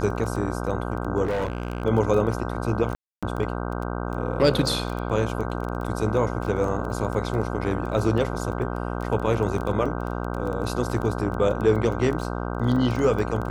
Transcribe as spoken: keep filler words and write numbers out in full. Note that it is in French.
Z K c'était un truc où alors même moi je regardais un mec c'était Twitch Thunder du mec euh, ouais Twitch pareil je crois que Twitch Thunder je crois qu'il avait un, un serveur faction je crois que j'avais vu Azonia je crois que ça s'appelait je crois pareil j'en faisais pas mal euh, sinon c'était quoi c'était bah, les Hunger Games mini-jeux avec un